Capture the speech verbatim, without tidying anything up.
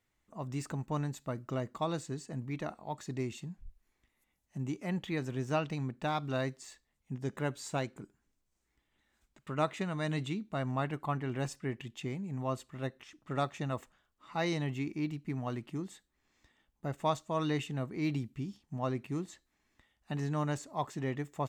of these components by glycolysis and beta oxidation, and the entry of the resulting metabolites into the Krebs cycle. The production of energy by mitochondrial respiratory chain involves product- production of high-energy A T P molecules by phosphorylation of A D P molecules and is known as oxidative